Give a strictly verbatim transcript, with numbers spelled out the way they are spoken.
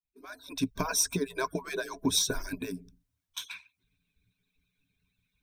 Temanyi nti Paska erina kubeerayo ku Sande.